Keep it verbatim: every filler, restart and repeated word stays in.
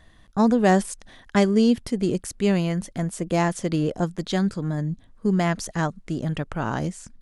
All the rest I leave to the experience and sagacity of the gentleman who maps out the enterprise.